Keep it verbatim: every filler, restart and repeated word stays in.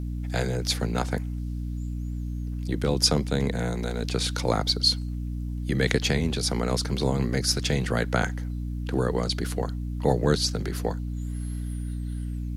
and it's for nothing. You build something and then it just collapses. You make a change and someone else comes along and makes the change right back to where it was before, or worse than before.